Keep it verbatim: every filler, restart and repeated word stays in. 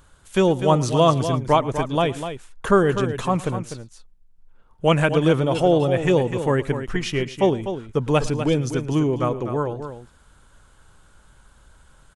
filled one's lungs and brought with it life, courage, and confidence. One had to live in a hole in a hill before he could appreciate fully the blessed winds that blew about the world.